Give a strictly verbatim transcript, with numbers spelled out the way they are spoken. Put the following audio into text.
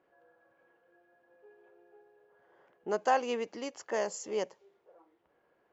наталья ветлицкая свет